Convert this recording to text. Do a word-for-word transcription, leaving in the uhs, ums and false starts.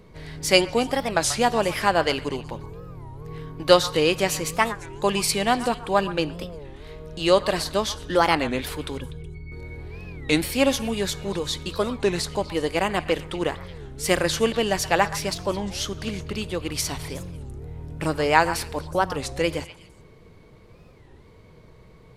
se encuentra demasiado alejada del grupo. Dos de ellas están colisionando actualmente y otras dos lo harán en el futuro. En cielos muy oscuros y con un telescopio de gran apertura se resuelven las galaxias con un sutil brillo grisáceo, rodeadas por cuatro estrellas